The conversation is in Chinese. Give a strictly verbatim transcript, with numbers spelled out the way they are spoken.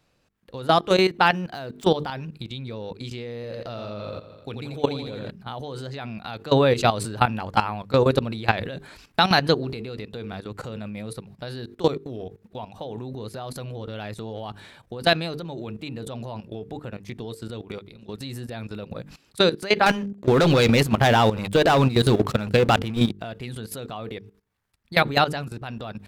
我知道对一般呃做单已经有一些呃稳定获利的人啊，或者是像呃各位小老师和老大哦，各位这么厉害的人，当然这 五点六 点对你们来说可能没有什么，但是对我往后如果是要生活的来说的话，我在没有这么稳定的状况，我不可能去多吃这五六点，我自己是这样子认为。所以这一单我认为没什么太大问题，最大问题就是我可能可以把停利呃停损设高一点。要不要这样子判断？